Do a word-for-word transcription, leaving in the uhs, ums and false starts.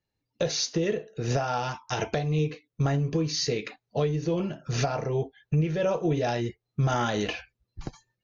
Ystyr dda arbennig mae'n bwysig oeddwn farw nifer o wyau maer.